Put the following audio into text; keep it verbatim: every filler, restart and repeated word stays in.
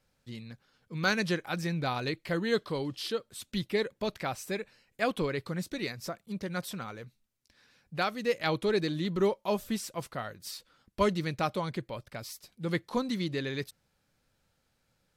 un manager aziendale, career coach, speaker, podcaster e autore con esperienza internazionale. Davide è autore del libro Office of Cards, poi diventato anche podcast, dove condivide le lezioni